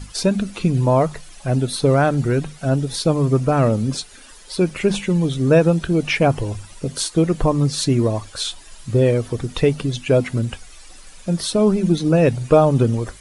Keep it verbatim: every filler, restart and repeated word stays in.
sent of King Mark, and of Sir Andred, and of some of the barons, Sir Tristram was led unto a chapel that stood upon the sea rocks, there for to take his judgment. And so he was led bounden with